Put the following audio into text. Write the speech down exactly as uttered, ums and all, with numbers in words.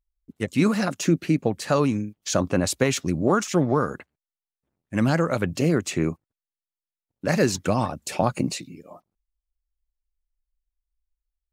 If you have two people tell you something, especially word for word, in a matter of a day or two, that is God talking to you.